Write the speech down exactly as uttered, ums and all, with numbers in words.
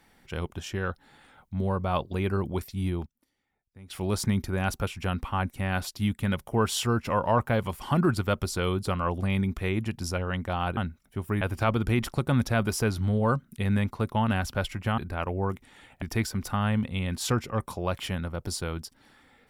which I hope to share more about later with you. Thanks for listening to the Ask Pastor John podcast. You can, of course, search our archive of hundreds of episodes on our landing page at Desiring God. And feel free, at the top of the page, click on the tab that says More, and then click on ask pastor john dot org to take some time and search our collection of episodes.